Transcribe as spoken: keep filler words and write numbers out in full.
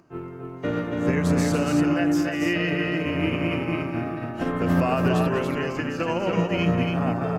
There's a son in that city. The Father's throne is his only high.